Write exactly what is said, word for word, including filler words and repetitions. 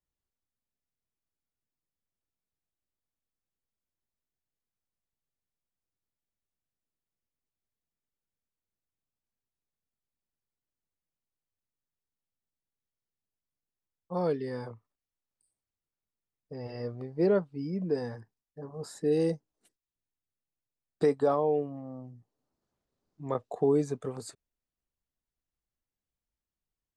Olha, é, viver a vida é você pegar um- uma coisa para você